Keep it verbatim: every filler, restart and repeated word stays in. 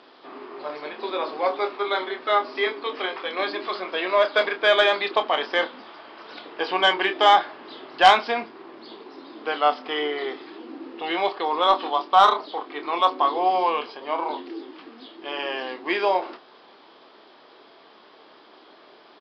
Los animalitos de la subasta. Esta es la hembrita ciento treinta y nueve, ciento sesenta y uno. Esta hembrita ya la hayan visto aparecer. Es una hembrita Jansen, de las que tuvimos que volver a subastar porque no las pagó el señor eh, Guido